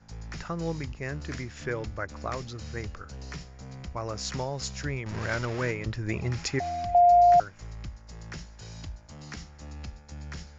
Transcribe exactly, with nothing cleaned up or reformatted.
the tunnel began to be filled by clouds of vapor, while a small stream ran away into the interior of the earth.